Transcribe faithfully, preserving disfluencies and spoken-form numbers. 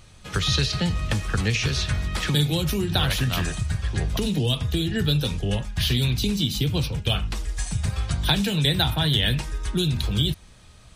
persistent and pernicious. 美国驻日大使指，中国对日本等国使用经济胁迫手段。韩正联大发言论统一。